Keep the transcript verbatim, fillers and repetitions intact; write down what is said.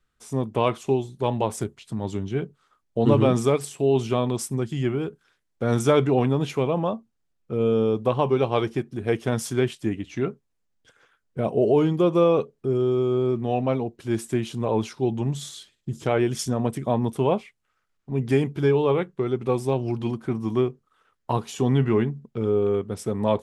aslında Dark Souls'dan bahsetmiştim az önce. Hı Ona hı. benzer Souls janrasındaki gibi benzer bir oynanış var ama e, daha böyle hareketli hack and slash diye geçiyor. Ya o oyunda da e, normal o PlayStation'da alışık olduğumuz hikayeli sinematik anlatı var. Ama gameplay olarak böyle biraz daha vurdulu kırdılı aksiyonlu bir oyun. E, mesela